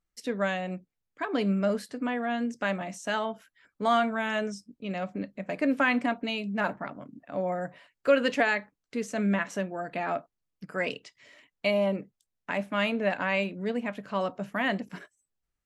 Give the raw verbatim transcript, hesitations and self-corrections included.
to run probably most of my runs by myself. Long runs, you know, if, if I couldn't find company, not a problem. Or go to the track, do some massive workout, great. And I find that I really have to call up a friend